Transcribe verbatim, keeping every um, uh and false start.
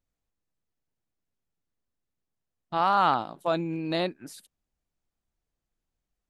हाँ फन ने